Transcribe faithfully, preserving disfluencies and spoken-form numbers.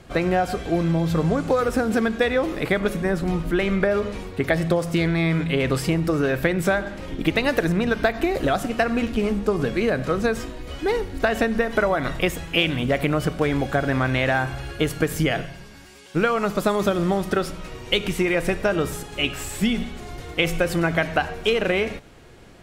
tengas un monstruo muy poderoso en el cementerio. Ejemplo, si tienes un Flame Bell, que casi todos tienen eh, doscientos de defensa, y que tenga tres mil de ataque, le vas a quitar mil quinientos de vida. Entonces, eh, está decente, pero bueno, es N, ya que no se puede invocar de manera especial. Luego nos pasamos a los monstruos X Y Z, los Exceed. Esta es una carta R.